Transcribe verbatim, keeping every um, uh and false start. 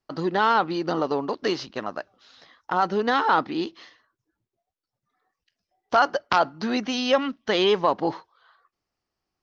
അധുനാപി എന്നുള്ളതുകൊണ്ട് ഉദ്ദേശിക്കുന്നത്. അധുനാപി തദ് അദ്വിതീയം തേ വപു,